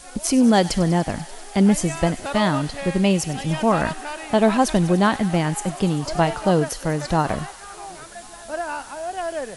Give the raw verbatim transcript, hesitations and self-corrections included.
It soon led to another, and Missus Bennet found, with amazement and horror, that her husband would not advance a guinea to buy clothes for his daughter.